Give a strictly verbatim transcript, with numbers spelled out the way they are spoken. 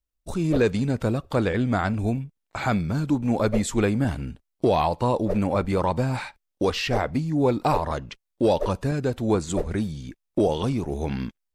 الذين تلقى العلم عنهم حماد بن أبي سليمان وعطاء بن أبي رباح والشعبي والأعرج وقتادة والزهري وغيرهم.